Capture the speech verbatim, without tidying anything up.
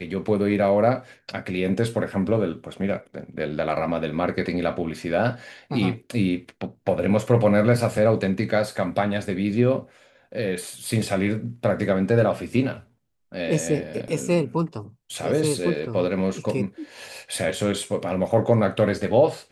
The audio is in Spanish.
que yo puedo ir ahora a clientes, por ejemplo, del, pues mira, de, de- de la rama del marketing y la publicidad, Ajá. y, y po- podremos proponerles hacer auténticas campañas de vídeo eh, sin salir prácticamente de la oficina. Ese, e- ese es el Eh, punto. Ese es ¿Sabes? el Eh, punto. podremos... Es con- que, O sea, eso es, pues, a lo mejor con actores de voz.